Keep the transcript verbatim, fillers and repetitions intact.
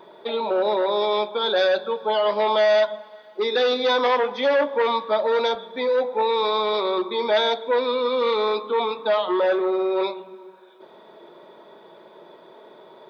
فلا تطعهما إلي مرجعكم فأنبئكم بما كنتم تعملون